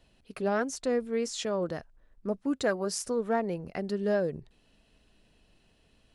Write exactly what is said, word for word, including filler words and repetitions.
He glanced over his shoulder. Maputo was still running and alone.